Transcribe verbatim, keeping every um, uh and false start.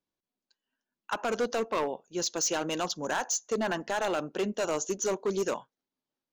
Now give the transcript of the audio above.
Ha perdut el peó i especialment els morats tenen encara l'empremta dels dits del collidor.